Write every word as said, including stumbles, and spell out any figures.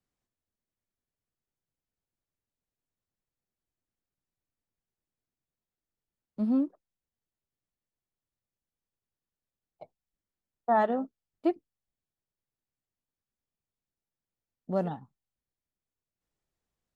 Ujú, claro. Sí, bueno,